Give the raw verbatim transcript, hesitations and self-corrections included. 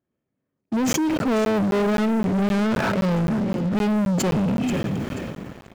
Lucy Cole, Bolang Bunga and Green Zeng.